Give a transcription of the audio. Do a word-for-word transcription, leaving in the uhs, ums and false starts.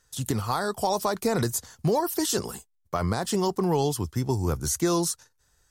You can hire qualified candidates more efficiently by matching open roles with people who have the skills